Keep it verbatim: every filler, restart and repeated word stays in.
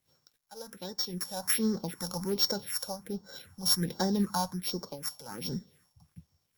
Alle dreizehn Kerzen auf der Geburtstagstorte mussten mit einem Atemzug ausblasen.